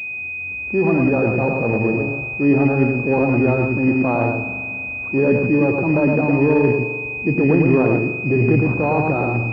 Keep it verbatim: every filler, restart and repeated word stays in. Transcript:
few hundred yards out probably, three hundred, four hundred yards, maybe five. We had to uh, come back down the road, get the wind right, get a good stalk on.